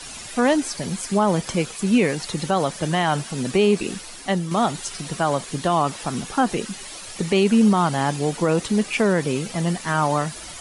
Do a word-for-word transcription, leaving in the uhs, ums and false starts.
For instance, while it takes years to develop the man from the baby, and months to develop the dog from the puppy, the baby monad will grow to maturity in an hour.